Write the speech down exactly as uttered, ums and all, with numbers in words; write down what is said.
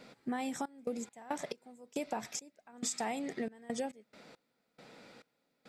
Myron Bolitar est convoqué par Clip Arnstein, le manager des